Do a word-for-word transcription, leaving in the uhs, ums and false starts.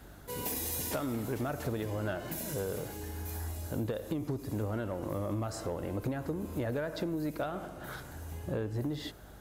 በጣም ሪማርካብል የሆነ እንደ ኢንፑት እንደሆነ ነው ማስበው ነው። ምክንያቱም የሀገራችን ሙዚቃ ትንሽ